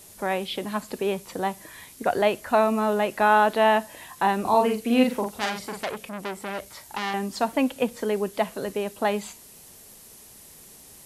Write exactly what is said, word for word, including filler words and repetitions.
Inspiration has to be Italy. You've got Lake Como, Lake Garda, um, all these beautiful places that you can visit. Um, so I think Italy would definitely be a place